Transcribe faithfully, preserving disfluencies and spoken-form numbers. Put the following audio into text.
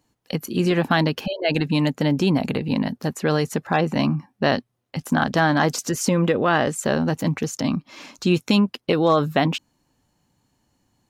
it's easier to find a K negative unit than a D negative unit. That's really surprising that it's not done. I just assumed it was, so that's interesting. Do you think it will eventually